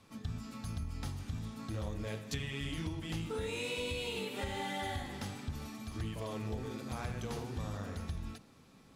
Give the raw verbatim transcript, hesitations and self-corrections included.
On that day you'll be grieving. Grieve on, woman, I don't mind.